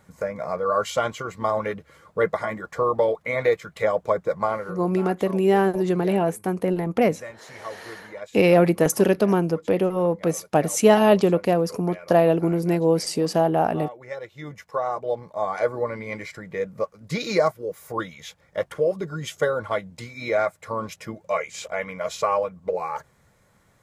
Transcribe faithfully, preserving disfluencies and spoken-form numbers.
There are sensors mounted right behind your turbo and at your tailpipe that monitor. Luego mi maternidad, yo me alejé bastante en la empresa. Eh, ahorita estoy retomando, pero pues parcial. Yo lo que hago es como traer algunos negocios a la... A la... We had a huge problem. Uh, everyone in the industry did. The D E F will freeze. At twelve degrees Fahrenheit, D E F turns to ice. I mean, a solid block.